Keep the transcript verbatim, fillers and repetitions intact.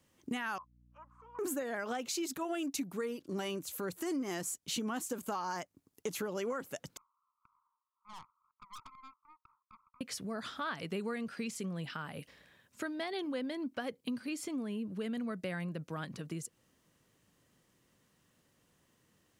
Now, it seems there like she's going to great lengths for thinness. She must have thought it's really worth it. Stakes were high. They were increasingly high for men and women, but increasingly women were bearing the brunt of these.